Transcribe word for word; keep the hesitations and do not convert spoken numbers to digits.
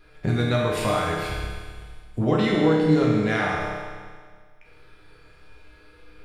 And then number five, what are you working on now?